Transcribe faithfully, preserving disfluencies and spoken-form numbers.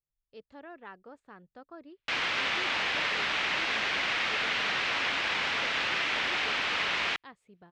ଏଥର ରାଗ ଶାନ୍ତ କରି ଆସିବା।